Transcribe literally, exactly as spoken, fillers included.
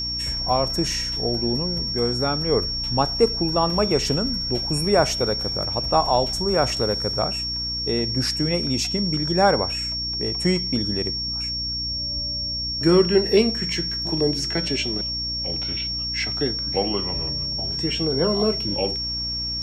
artış olduğunu gözlemliyorum. Madde kullanma yaşının dokuzlu yaşlara kadar, hatta altılı yaşlara kadar e, düştüğüne ilişkin bilgiler var. Ve TÜİK bilgileri bunlar. Gördüğün en küçük kullanıcısı kaç yaşında? altı yaşında. Şaka yapıyorsun. Vallahi bak abi. altı yaşında ne anlar ki? altı